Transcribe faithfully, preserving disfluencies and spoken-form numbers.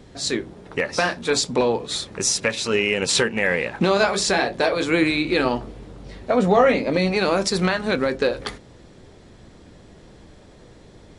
Suit. Yes. That just blows. Especially in a certain area. No, that was sad. That was really, you know, that was worrying. I mean, you know, that's his manhood right there.